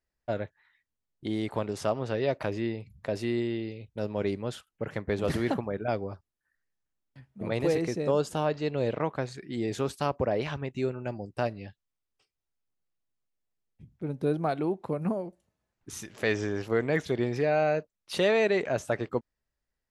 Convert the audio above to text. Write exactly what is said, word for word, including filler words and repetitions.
Y cuando estábamos allá casi, casi nos morimos porque empezó a subir como el agua. No Imagínense puede que todo ser. estaba lleno de rocas y eso estaba por ahí ah, metido en una montaña. Pero entonces maluco, ¿no? Sí, pues eh, fue una experiencia chévere hasta que